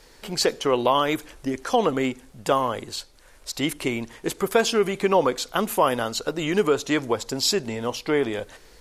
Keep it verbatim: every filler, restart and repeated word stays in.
banking sector alive, the economy dies. Steve Keen is Professor of Economics and Finance at the University of Western Sydney in Australia.